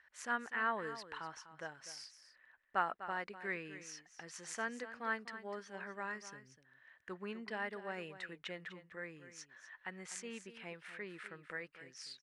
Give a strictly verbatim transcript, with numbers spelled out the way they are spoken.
Some hours passed thus, but by degrees, as the sun declined towards the horizon, the wind died away into a gentle breeze, and the sea became free from breakers.